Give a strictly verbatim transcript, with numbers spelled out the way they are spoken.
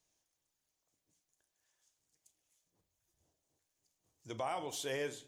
The Bible says